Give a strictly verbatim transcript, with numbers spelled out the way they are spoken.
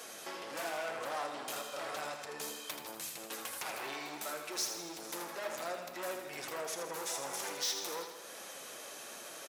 L'alla parate, arriva il gestito davanti al microfono, fa un fischio.